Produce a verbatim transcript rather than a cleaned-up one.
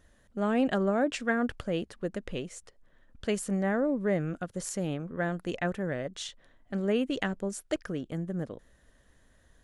Line a large round plate with the paste, place a narrow rim of the same round the outer edge, and lay the apples thickly in the middle.